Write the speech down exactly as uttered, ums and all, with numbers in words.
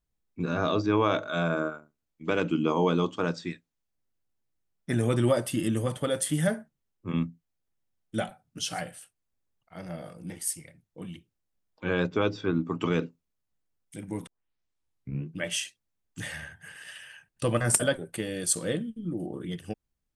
لا، قصدي هو آه بلده اللي هو اللي هو اتولد فيها. اللي هو دلوقتي اللي هو اتولد فيها؟ مم. لا مش عارف. انا ناسي يعني، قول لي. آه، اتولد في البرتغال. البرتغال. ماشي. طب انا هسألك آه، سؤال، ويعني هو